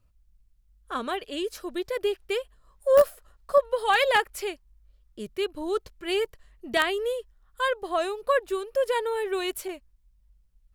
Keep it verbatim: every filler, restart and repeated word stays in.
আমার এই ছবিটা দেখতে, উফ্, খুব ভয় লাগছে। এতে ভূত, প্রেত, ডাইনি আর ভয়ঙ্কর জন্তু জানোয়ার রয়েছে।